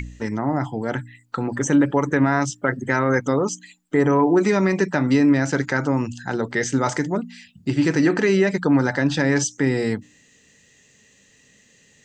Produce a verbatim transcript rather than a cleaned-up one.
¿no? A jugar, como que es el deporte más practicado de todos, pero últimamente también me he acercado a lo que es el básquetbol y fíjate, yo creía que como la cancha es, eh,